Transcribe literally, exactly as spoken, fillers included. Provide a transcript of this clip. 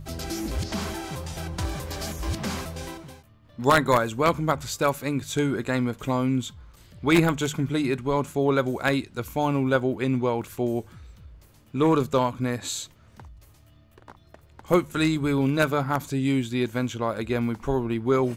Right guys, welcome back to Stealth Incorporated two, a game of clones. We have just completed World four level eight, the final level in World four, Lord of Darkness. Hopefully we will never have to use the Adventure Light again. We probably will,